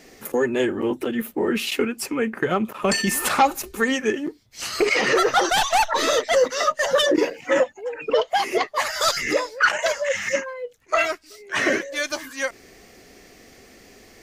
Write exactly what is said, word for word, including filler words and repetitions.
Fortnite Rule thirty-four showed it to my grandpa. He stopped breathing. You're the, you're